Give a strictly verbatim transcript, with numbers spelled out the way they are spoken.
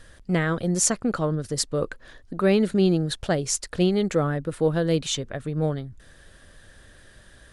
Now, in the second column of this book, the grain of meaning was placed, clean and dry, before her ladyship every morning.